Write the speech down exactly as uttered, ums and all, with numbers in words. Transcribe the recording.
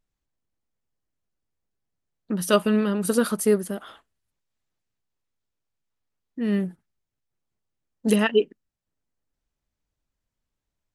بس هو فيلم مسلسل خطير بصراحة. امم. دي حقيقة.